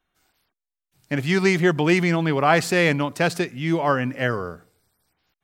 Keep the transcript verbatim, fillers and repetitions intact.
And if you leave here believing only what I say and don't test it, you are in error.